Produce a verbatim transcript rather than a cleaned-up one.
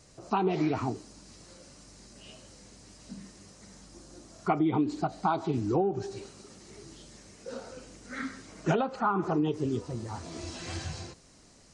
में भी रहा हूं। कभी हम सत्ता के लोभ से गलत काम करने के लिए तैयार हैं।